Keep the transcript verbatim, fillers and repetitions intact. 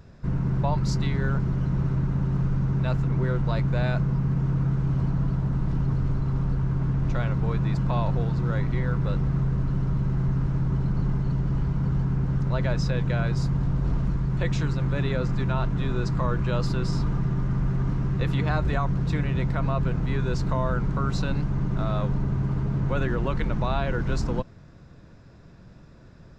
bump steer, nothing weird like that. Try and avoid these potholes right here, but like I said, guys, pictures and videos do not do this car justice. If you have the opportunity to come up and view this car in person, uh, whether you're looking to buy it or just to look